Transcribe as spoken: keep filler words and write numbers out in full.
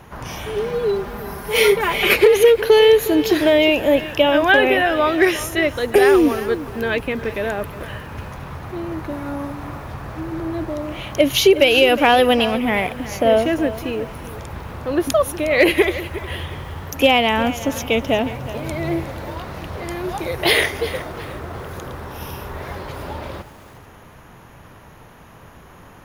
I'm so close and just not even, like, going I want to get a longer stick like that one, but no, I can't pick it up. If she bit you, it probably wouldn't even hurt. So yeah, she has no teeth. I'm still scared. Yeah, I know. I'm still scared too. Yeah, yeah I'm scared.